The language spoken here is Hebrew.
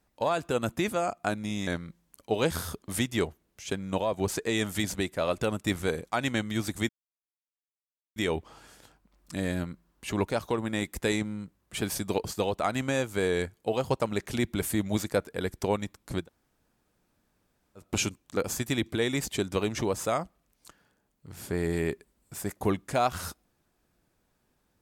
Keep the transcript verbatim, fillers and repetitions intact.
או האלטרנטיבה, אני עורך וידאו, שנורא, והוא עושה איי אם וי'ס בעיקר, אלטרנטיב, אנימה מיוזיק וידאו, שהוא לוקח כל מיני קטעים של סדרות אנימה, ועורך אותם לקליפ לפי מוזיקת אלקטרונית כבדה. אז פשוט עשיתי לי פלייליסט של דברים שהוא עשה, וזה כל כך